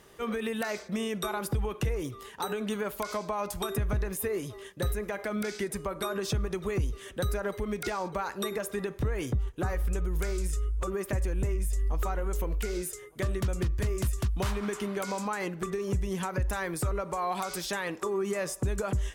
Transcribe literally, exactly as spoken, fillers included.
Don't really like me, but I'm still okay. I don't give a fuck about whatever them say. They think I can make it, but God will show me the way. They try to put me down, but niggas still they pray. Life never raise, always tight your lace. I'm far away from case, girl leave me pace. Money making on my mind, we don't even have a time. It's all about how to shine, oh yes nigga.